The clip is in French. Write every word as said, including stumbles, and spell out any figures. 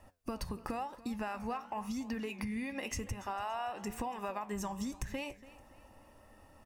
votre corps, il va avoir envie de légumes, et cetera. Des fois, on va avoir des envies très